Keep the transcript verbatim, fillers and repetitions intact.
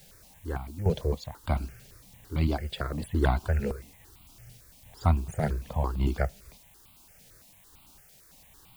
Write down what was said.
อย่ายั่วโทสะกันและอย่าอิจฉาริษยากันเลยสั้นๆข้อนี้ครับ